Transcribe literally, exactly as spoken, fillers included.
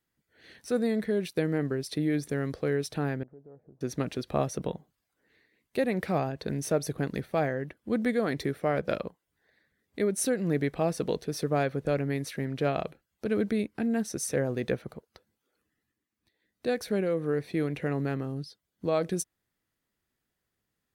So they encouraged their members to use their employer's time and resources as much as possible. Getting caught and subsequently fired would be going too far, though. It would certainly be possible to survive without a mainstream job, but it would be unnecessarily difficult. Dex read over a few internal memos, logged his